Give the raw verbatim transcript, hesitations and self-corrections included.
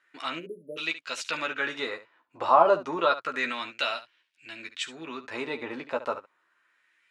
ಅಂಗಡಿಗೆ ಬರ್ಲಿಕ್ಕೆ ಕಸ್ಟಮರ್ಗಳಿಗೆ ಬಹಳ ದೂರ ಆಗ್ತದೇನೋ ಅಂತ ನಂಗೆ ಚೂರು ಧೈರ್ಯ ಗೆಡಲಿಕ್ಕತ್ತದ.